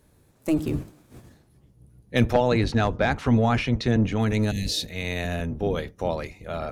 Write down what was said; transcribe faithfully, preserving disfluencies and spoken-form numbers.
Thank you. And Paulie is now back from Washington joining us. And boy, Paulie, uh,